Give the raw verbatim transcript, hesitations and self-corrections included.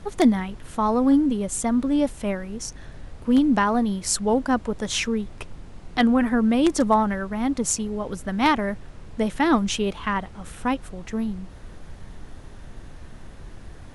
of the night following the assembly of fairies, Queen Balanice woke up with a shriek, and when her maids of honor ran to see what was the matter, they found she had had a frightful dream.